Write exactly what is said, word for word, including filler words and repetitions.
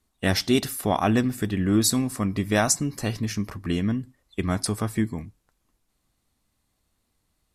Er steht vor allem für die Lösung von diversen technischen Problemen immer zur Verfügung.